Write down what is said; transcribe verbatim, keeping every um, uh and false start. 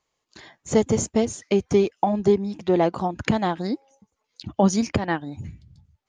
Cette espèce était endémique de la Grande Canarie aux îles Canaries.